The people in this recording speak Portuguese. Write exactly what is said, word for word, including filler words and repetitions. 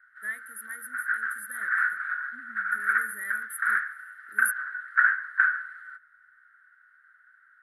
judaicas mais influentes da época. Uhum. Então eles eram, tipo, os